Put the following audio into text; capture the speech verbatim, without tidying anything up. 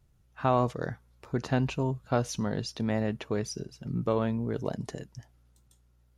However, potential customers demanded choices and Boeing relented.